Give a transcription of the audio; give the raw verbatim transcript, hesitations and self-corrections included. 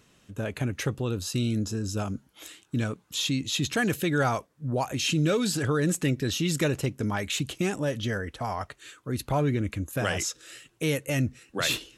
that kind of triplet of scenes is, um, you know, she she's trying to figure out why. She knows that her instinct is she's got to take the mic. She can't let Jerry talk or he's probably going to confess. Right. It, and right. she,